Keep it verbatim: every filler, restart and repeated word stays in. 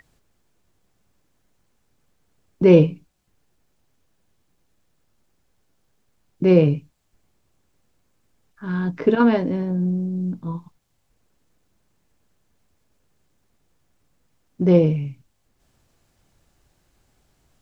네, 네. 아, 그러면은, 어, 네.